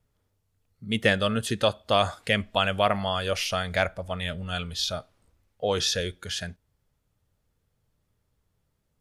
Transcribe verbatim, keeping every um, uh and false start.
Miten ton nyt sit ottaa? Kemppainen varmaan jossain kärppäfanien unelmissa olisi se ykkösen.